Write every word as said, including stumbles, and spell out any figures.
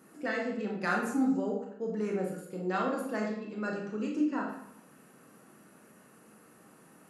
Das Gleiche wie im ganzen Vogue-Problem. Es ist genau das Gleiche wie immer die Politiker